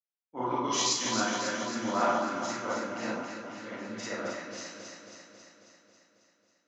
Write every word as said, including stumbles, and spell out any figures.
Orduko sistema estatutimoa printzipioa duten diferentziala zen.